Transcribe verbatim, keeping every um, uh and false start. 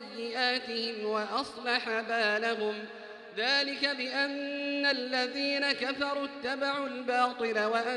سيئاتهم وأصلح بالهم ذلك بأن الذين كفروا اتبعوا الباطل وأن